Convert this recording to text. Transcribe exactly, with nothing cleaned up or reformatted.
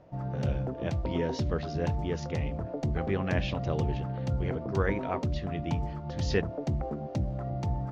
uh, F P S versus F P S game. We're going to be on national television. We have a great opportunity to sit